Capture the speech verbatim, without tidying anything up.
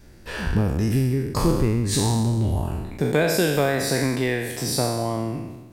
But the clippings on the lawn. The best advice I can give to someone